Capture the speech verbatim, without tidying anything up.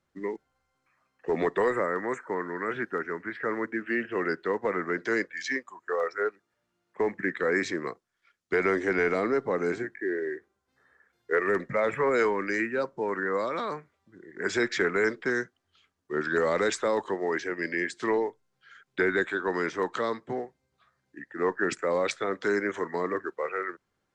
¿no? Como todos sabemos, con una situación fiscal muy difícil, sobre todo para el veinte veinticinco, que va a ser complicadísima. Pero en general me parece que el reemplazo de Bonilla por Guevara es excelente. Pues Guevara ha estado como viceministro desde que comenzó Campo y creo que está bastante bien informado de lo que pasa en el